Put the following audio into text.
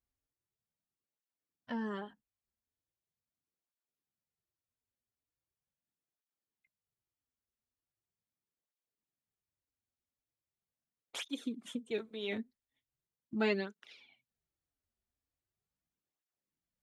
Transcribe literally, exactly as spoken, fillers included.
À. Dios mío. Bueno.